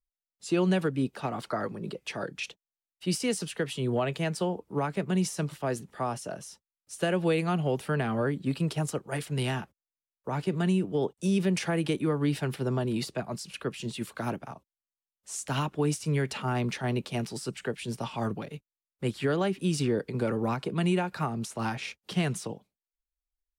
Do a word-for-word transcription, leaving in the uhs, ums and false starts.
so you'll never be caught off guard when you get charged. If you see a subscription you want to cancel, Rocket Money simplifies the process. Instead of waiting on hold for an hour, you can cancel it right from the app. Rocket Money will even try to get you a refund for the money you spent on subscriptions you forgot about. Stop wasting your time trying to cancel subscriptions the hard way. Make your life easier and go to rocketmoney.com slash cancel.